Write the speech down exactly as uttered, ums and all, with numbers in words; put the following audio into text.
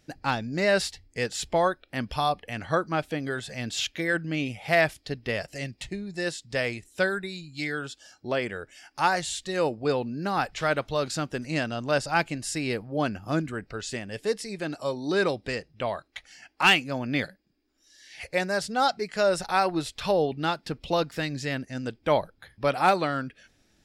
I missed. It sparked and popped and hurt my fingers and scared me half to death. And to this day, thirty years later, I still will not try to plug something in unless I can see it one hundred percent. If it's even a little bit dark, I ain't going near it. And that's not because I was told not to plug things in in the dark, but I learned